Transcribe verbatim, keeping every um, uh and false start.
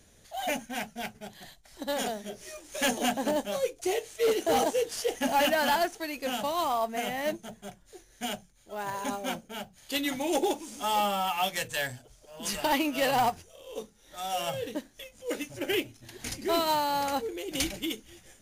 You fell like ten feet off the chair. I know, that was a pretty good fall, man. Wow. Can you move? Uh, I'll get there. Hold Try on. and get uh, up. Uh, eight forty-three. Uh, we made eight feet.